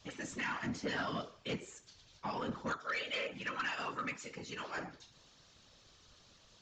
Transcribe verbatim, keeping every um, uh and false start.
mix this now until it's all incorporated. You don't want to over mix it because you don't want